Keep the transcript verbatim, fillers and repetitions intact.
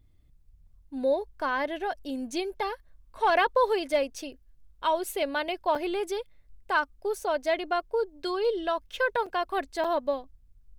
ମୋ କାର୍‌ର ଇଞ୍ଜିନ୍‌ଟା ଖରାପ ହୋଇଯାଇଛି, ଆଉ ସେମାନେ କହିଲେ ଯେ ତା'କୁ ସଜାଡ଼ିବାକୁ ଦୁଇ ଲକ୍ଷ ଟଙ୍କା ଖର୍ଚ୍ଚ ହବ ।